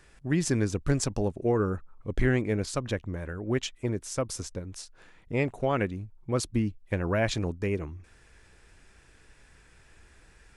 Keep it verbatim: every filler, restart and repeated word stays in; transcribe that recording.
Reason is a principle of order appearing in a subject matter which, in its subsistence and quantity, must be an irrational datum.